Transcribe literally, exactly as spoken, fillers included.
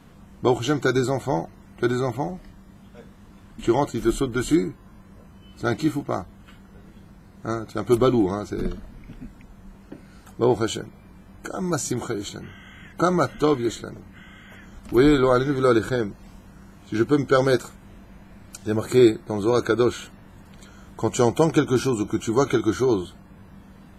Baruch Hashem, tu as des enfants? Tu as des enfants? Ouais. Tu rentres, ils te sautent dessus? C'est un kiff ou pas? Hein, tu es un peu balou, hein, c'est... Baruch Hashem. Kama simcha yeshlanu. Kama tov yeshlanu. Vous voyez, lo alenu v'lo alechem. Si je peux me permettre, il y a marqué dans le Zohar Kadosh, quand tu entends quelque chose ou que tu vois quelque chose,